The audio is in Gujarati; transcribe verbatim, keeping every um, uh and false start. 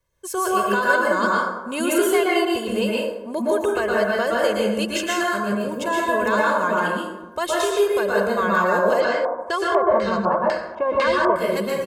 સો એકાવનમાં ન્યૂઝીલેન્ડની ટીમે મુકુટ પર્વત પર તેની તીક્ષ્ણ અને ઊંચા ઢોળાવવાળી પશ્ચિમી પર્વતમાળાઓ પર સૌપ્રથમ વખત ચઢાઈ કરી હતી.